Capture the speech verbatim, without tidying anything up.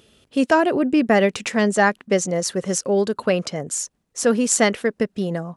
He thought it would be better to transact business with his old acquaintance, so he sent for Peppino.